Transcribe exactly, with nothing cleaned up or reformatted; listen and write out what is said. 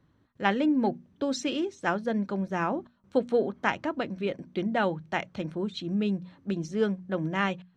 là linh mục, tu sĩ, giáo dân Công giáo phục vụ tại các bệnh viện tuyến đầu tại thành phố Hồ Chí Minh, Bình Dương, Đồng Nai